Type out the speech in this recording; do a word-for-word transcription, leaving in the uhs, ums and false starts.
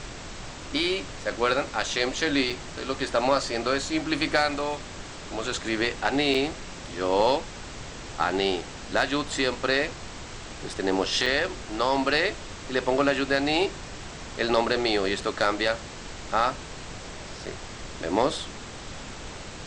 Y, ¿se acuerdan? Hashem Sheli. Entonces lo que estamos haciendo es simplificando. ¿Cómo se escribe? Ani, yo, Ani. La Yud siempre, pues tenemos Shem, nombre, y le pongo la Yud de Ani, el nombre mío, y esto cambia a, sí, ¿vemos?